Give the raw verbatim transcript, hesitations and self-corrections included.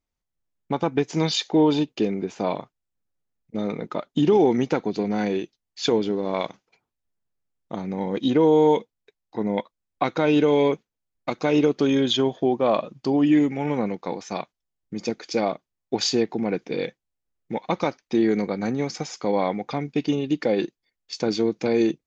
また別の思考実験でさ、な、なんか色を見たことない少女が、あの、色、この赤色、赤色という情報がどういうものなのかをさ、めちゃくちゃ教え込まれて、もう赤っていうのが何を指すかはもう完璧に理解した状態